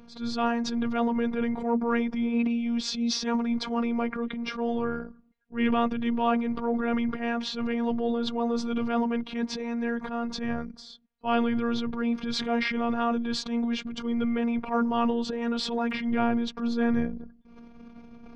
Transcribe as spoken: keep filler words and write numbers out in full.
Designs and development that incorporate the A D U C seventy twenty microcontroller. Read about the debug and programming paths available as well as the development kits and their contents. Finally, there is a brief discussion on how to distinguish between the many part models and a selection guide is presented.